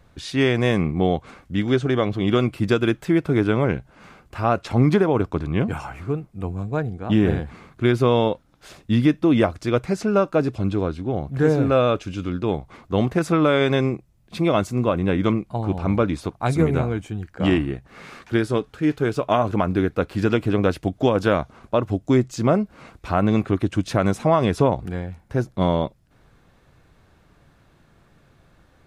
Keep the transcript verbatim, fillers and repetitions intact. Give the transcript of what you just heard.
씨엔엔, 뭐 미국의 소리 방송 이런 기자들의 트위터 계정을 다 정지해 버렸거든요. 야, 이건 너무한 거 아닌가? 예. 네. 그래서 이게 또 이 악재가 테슬라까지 번져가지고 테슬라 네. 주주들도 너무 테슬라에는 신경 안 쓰는 거 아니냐 이런 어, 그 반발도 있었습니다. 악영향을 주니까. 예, 예. 그래서 트위터에서 아 그럼 안 되겠다. 기자들 계정 다시 복구하자. 바로 복구했지만 반응은 그렇게 좋지 않은 상황에서 네. 테, 어.